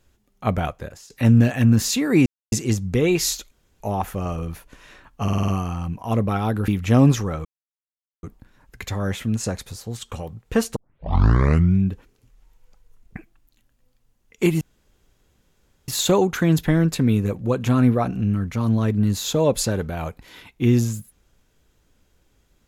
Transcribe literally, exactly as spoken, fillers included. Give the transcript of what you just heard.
about this. And the and the series is based off of um, autobiography Jones wrote, the guitarist from the Sex Pistols, called Pistol. And it is so transparent to me that what Johnny Rotten or John Lydon is so upset about is